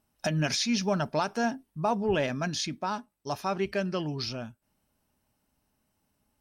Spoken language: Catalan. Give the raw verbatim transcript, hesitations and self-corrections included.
En Narcís Bonaplata va voler emancipar la fàbrica andalusa.